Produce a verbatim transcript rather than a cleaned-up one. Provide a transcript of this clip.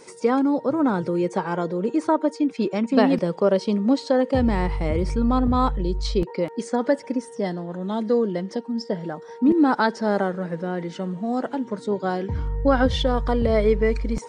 كريستيانو رونالدو يتعرض لإصابة في أنفه بعد كرة مشتركة مع حارس المرمى للتشيك. إصابة كريستيانو رونالدو لم تكن سهلة، مما أثار الرعب لجمهور البرتغال وعشاق اللاعب كريستيانو